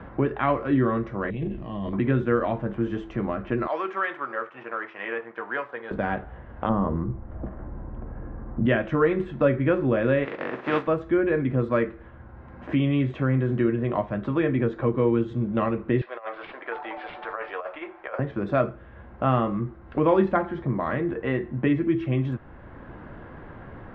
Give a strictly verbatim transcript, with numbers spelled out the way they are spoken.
without your own terrain, um, because their offense was just too much. And although terrains were nerfed in Generation eight, I think the real thing is that, um, yeah, terrains, like, because of Lele, it feels less good, and because, like, Feeney's terrain doesn't do anything offensively, and because Coco is not basically non-existent because of the existence of Regieleki. Yeah, thanks for the sub. Um, with all these factors combined, it basically changes